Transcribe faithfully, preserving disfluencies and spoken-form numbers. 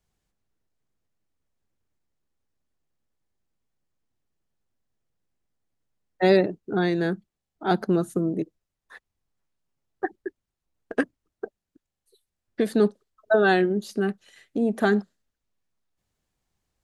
Evet, aynen. Akmasın diye. Püf noktada vermişler. İyi, tan